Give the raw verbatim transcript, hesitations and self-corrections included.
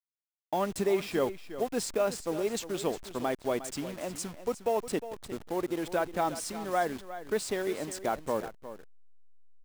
On today's show, we'll discuss the latest results for Mike White's team and some football tidbits with Florida Gators dot com senior writers Chris Harry and Scott Carter.